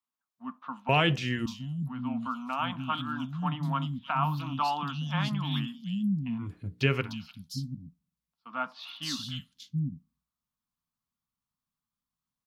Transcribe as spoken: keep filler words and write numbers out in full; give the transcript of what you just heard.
would provide you with over nine hundred twenty-one thousand dollars annually in dividends. So that's huge.